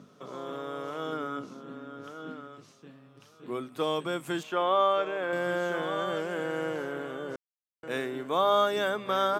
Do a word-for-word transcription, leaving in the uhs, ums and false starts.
گل تا به فشاره ای وای من